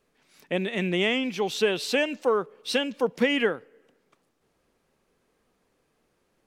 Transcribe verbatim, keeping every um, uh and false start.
And, and the angel says, send for, send for Peter.